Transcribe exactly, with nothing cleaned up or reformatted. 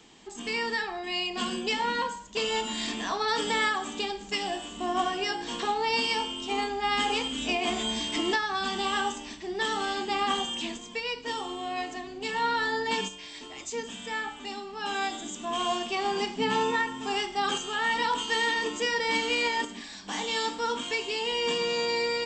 Feel the rain on your skin. No one else can feel it for you. Only you can let it in. And no one else, and no one else can speak the words on your lips. Write yourself in words unspoken. Live your life with arms wide open till the years when your book begins.